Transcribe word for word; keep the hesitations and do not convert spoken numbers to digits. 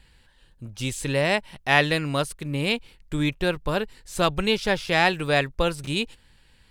जिसलै Elon Musk ने Twitter पर सभनें शा शैल डेवलपर्स गी